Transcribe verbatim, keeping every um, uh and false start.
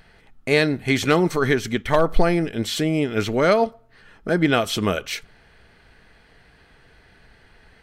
And he's known for his guitar playing and singing as well? Maybe not so much.